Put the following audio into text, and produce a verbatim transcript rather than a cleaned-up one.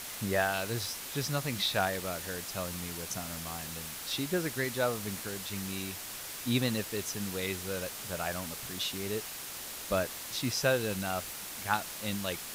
Yeah, there's just nothing shy about her telling me what's on her mind, and she does a great job of encouraging me, even if it's in ways that that I don't appreciate it. But she said it enough, got in like